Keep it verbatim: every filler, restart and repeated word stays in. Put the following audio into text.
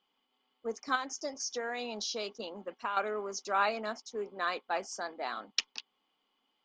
With constant stirring and shaking, the powder was dry enough to ignite by sundown.